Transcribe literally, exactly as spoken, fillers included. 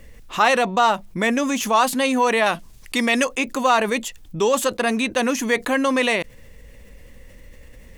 ਹਾਏ ਰੱਬਾ! ਮੈਨੂੰ ਵਿਸ਼ਵਾਸ ਨਹੀਂ ਹੋ ਰਿਹਾ ਕਿ ਮੈਨੂੰ ਇੱਕ ਵਾਰ ਵਿੱਚ ਦੋ ਸਤਰੰਗੀ ਧਨੁਸ਼ ਵੇਖਣ ਨੂੰ ਮਿਲੇ!